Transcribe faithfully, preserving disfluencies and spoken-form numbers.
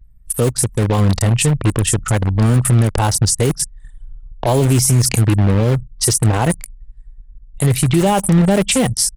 folks, if they're well-intentioned, people should try to learn from their past mistakes. All of these things can be more systematic. And if you do that, then you've got a chance.